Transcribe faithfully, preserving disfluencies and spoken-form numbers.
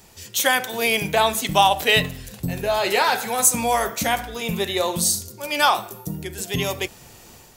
trampoline bouncy ball pit. And uh, yeah, if you want some more trampoline videos, let me know. Give this video a big